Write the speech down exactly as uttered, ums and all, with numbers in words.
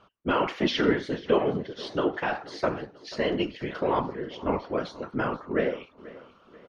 Mount Fisher is a domed, snow-capped summit standing three kilometers northwest of Mount Ray.